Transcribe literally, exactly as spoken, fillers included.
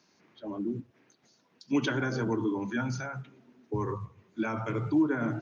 Yamandu. Muchas gracias por tu confianza, por la apertura